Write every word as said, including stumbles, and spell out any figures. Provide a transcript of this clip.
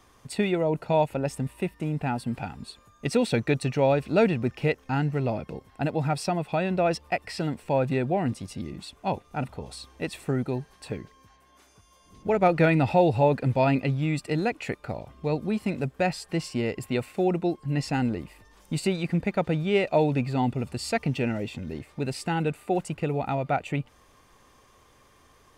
A two-year-old car for less than fifteen thousand pounds. It's also good to drive, loaded with kit and reliable, and it will have some of Hyundai's excellent five-year warranty to use. Oh, and of course, it's frugal too. What about going the whole hog and buying a used electric car? Well, we think the best this year is the affordable Nissan Leaf. You see, you can pick up a year-old example of the second generation Leaf with a standard forty kilowatt hour battery